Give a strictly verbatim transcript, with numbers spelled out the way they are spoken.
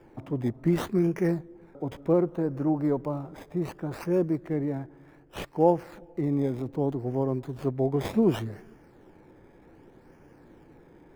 tudi pismenke odprte, drugi jo pa stiska sebi, ker je škof in je zato odgovoren tudi za bogoslužje.